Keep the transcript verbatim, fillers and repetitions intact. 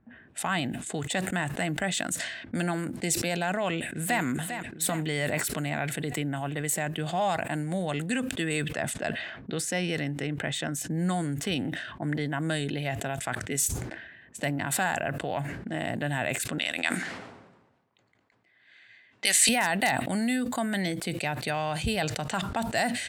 Fine, fortsätt mäta impressions. Men om det spelar roll vem som blir exponerad för ditt innehåll, det vill säga att du har en målgrupp du är ute efter, då säger inte impressions någonting om dina möjligheter att faktiskt stänga affärer på den här exponeringen. Det fjärde, och nu kommer ni tycka att jag helt har tappat det,